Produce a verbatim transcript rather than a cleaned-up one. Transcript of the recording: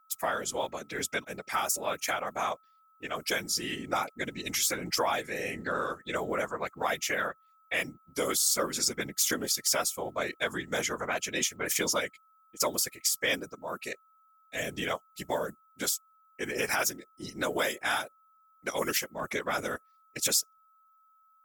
prior as well, but there's been in the past a lot of chatter about, you know, Gen Z not going to be interested in driving or, you know, whatever, like rideshare. And those services have been extremely successful by every measure of imagination, but it feels like it's almost like expanded the market. And, you know, people are just, it, it hasn't eaten away at the ownership market. Rather, it's just